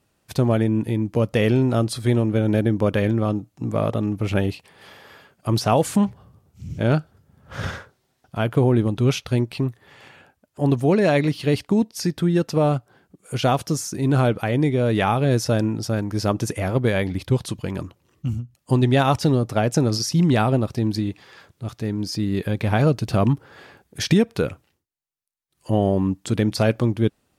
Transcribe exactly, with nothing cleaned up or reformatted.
öfter mal in, in Bordellen anzufinden, und wenn er nicht in Bordellen war, war dann wahrscheinlich am Saufen, ja, Alkohol über den Durst trinken. Und obwohl er eigentlich recht gut situiert war, schafft es innerhalb einiger Jahre sein, sein gesamtes Erbe eigentlich durchzubringen. Mhm. Und im Jahr achtzehnhundertdreizehn, also sieben Jahre nachdem sie, nachdem sie äh, geheiratet haben, stirbt er. Und zu dem Zeitpunkt wird